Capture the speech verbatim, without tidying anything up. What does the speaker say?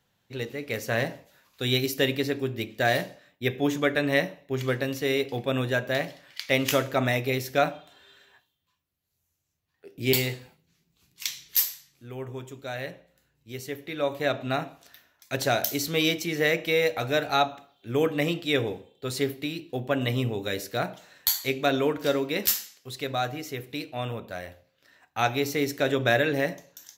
देख लेते हैं कैसा है। तो ये इस तरीके से कुछ दिखता है। ये पुश बटन है, पुश बटन से ओपन हो जाता है। टेन शॉट का मैग है इसका। ये लोड हो चुका है। ये सेफ्टी लॉक है अपना। अच्छा, इसमें ये चीज़ है कि अगर आप लोड नहीं किए हो तो सेफ्टी ओपन नहीं होगा इसका। एक बार लोड करोगे उसके बाद ही सेफ्टी ऑन होता है। आगे से इसका जो बैरल है